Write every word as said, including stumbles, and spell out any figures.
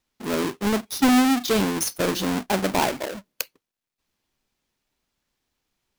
wrote in the King James Version of the Bible.